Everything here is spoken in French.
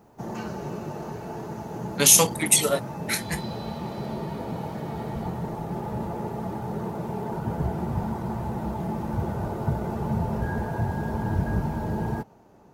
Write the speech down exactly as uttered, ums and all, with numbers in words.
Un choc culturel.